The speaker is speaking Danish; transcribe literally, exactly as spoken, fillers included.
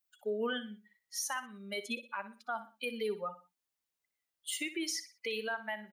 skolen sammen med de andre elever. Typisk deler man